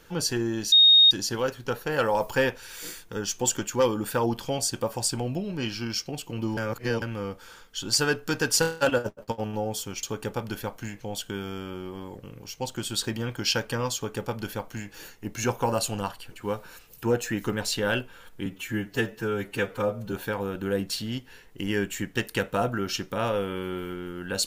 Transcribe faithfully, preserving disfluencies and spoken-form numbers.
C'est, c'est, c'est vrai, tout à fait. Alors après, euh, je pense que tu vois, le faire à outrance, c'est pas forcément bon, mais je, je pense qu'on devrait quand même. Euh, ça va être peut-être ça la tendance. Je sois capable de faire plus. Je pense que, euh, je pense que ce serait bien que chacun soit capable de faire plus et plusieurs cordes à son arc. Tu vois. Toi, tu es commercial et tu es peut-être euh, capable de faire euh, de l'I T et euh, tu es peut-être capable, je sais pas, euh, la